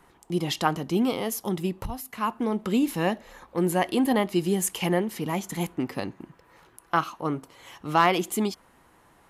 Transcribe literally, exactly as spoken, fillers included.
wie der Stand der Dinge ist und wie Postkarten und Briefe unser Internet, wie wir es kennen, vielleicht retten könnten. Ach, und weil ich ziemlich